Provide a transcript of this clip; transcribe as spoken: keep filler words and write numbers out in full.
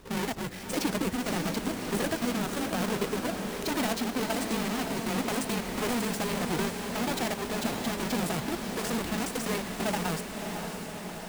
Mỹ đặc biệt sẽ chỉ có thể thông qua đàm phán trực tiếp giữa các bên mà không có điều kiện cung cấp. Trong khi đó, chính quyền Palestine nhấn mạnh việc nước Palestine với đông Jerusalem là thủ đô đóng vai trò đặc biệt quan trọng trong tiến trình giải quyết cuộc xung đột Hamas-Israel và đảm bảo